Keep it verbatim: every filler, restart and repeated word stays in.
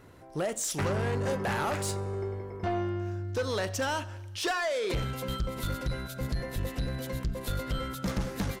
Let's learn about the letter J.